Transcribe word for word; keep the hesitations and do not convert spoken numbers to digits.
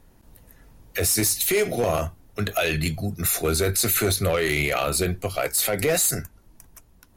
Es ist Februar und all die guten Vorsätze fürs neue Jahr sind bereits vergessen.